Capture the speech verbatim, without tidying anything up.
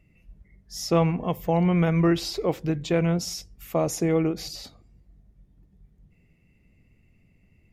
Some are former members of the genus "Phaseolus".